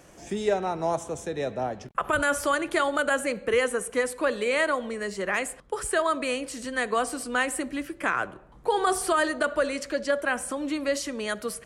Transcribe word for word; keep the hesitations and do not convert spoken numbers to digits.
Confia na nossa seriedade. A Panasonic é uma das empresas que escolheram Minas Gerais por ser um ambiente de negócios mais simplificado. Com uma sólida política de atração de investimentos